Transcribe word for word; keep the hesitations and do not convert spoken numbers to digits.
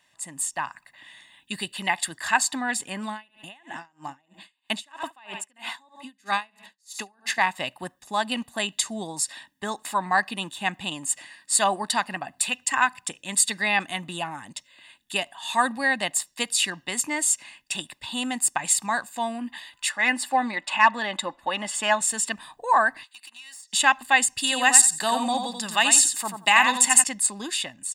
It's in stock. You could connect with customers inline and online, and Shopify is going to help you drive store traffic with plug-and-play tools built for marketing campaigns. So we're talking about TikTok to Instagram and beyond. Get hardware that fits your business, take payments by smartphone, transform your tablet into a point-of-sale system, or you can use Shopify's P O S Go mobile device for battle-tested solutions.